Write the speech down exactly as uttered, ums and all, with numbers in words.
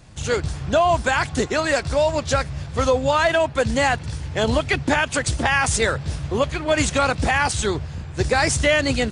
Shoot. No, back to Ilya Kovalchuk for the wide open net. And look at Patrick's pass here. Look at what he's got to pass through. The guy standing in